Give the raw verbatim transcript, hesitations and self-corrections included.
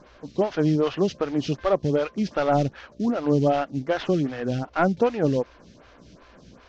concedidos los permisos para poder instalar una nueva gasolinera. Antonio López.